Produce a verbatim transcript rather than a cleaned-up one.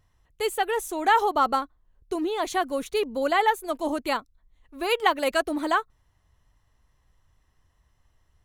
ते सगळं सोडा हो बाबा. तुम्ही अशा गोष्टी बोलायलाच नको होत्या. वेड लागलंय का तुम्हाला?